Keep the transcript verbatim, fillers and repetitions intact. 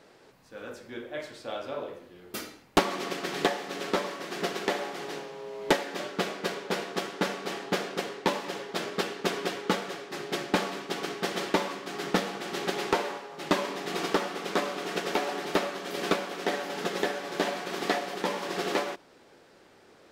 So that's a good exercise I like to do.